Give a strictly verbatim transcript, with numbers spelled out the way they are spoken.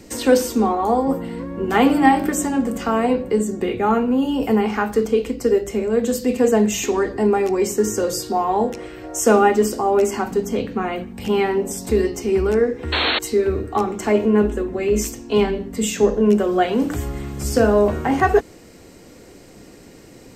Extra small ninety-nine percent of the time is big on me, and I have to take it to the tailor just because I'm short and my waist is so small. So I just always have to take my pants to the tailor to um, tighten up the waist and to shorten the length. So I haven't